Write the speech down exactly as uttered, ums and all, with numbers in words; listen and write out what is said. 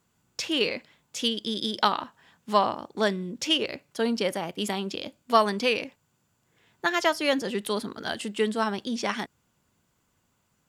tear, T E E R, volunteer, 中音节在第三音节 volunteer。那他叫志愿者去做什么呢？去捐助他们腋下和